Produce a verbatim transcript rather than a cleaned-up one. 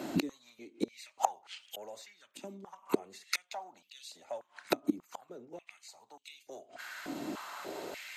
嘅二月二十號，俄羅斯入侵烏克蘭一週年嘅時候，突然訪問烏克蘭首都基輔。